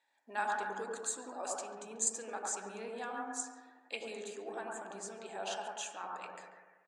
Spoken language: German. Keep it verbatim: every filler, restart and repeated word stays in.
Nach dem Rückzug aus den Diensten Maximilians erhielt Johann von diesem die Herrschaft Schwabeck.